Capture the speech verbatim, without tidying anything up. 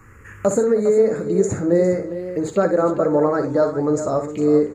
असल में ये हदीस हमें इंस्टाग्राम पर मौलाना इजाज़ गुमन साहब के